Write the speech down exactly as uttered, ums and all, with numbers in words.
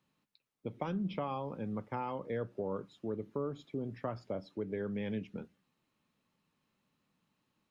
The Funchal and Macau airports were the first to entrust us with their management.